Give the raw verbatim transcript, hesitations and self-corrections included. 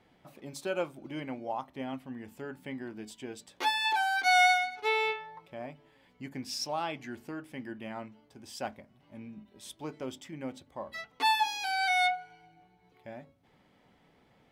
Instead of doing a walk down from your third finger that's just, okay, you can slide your third finger down to the second and split those two notes apart. Okay?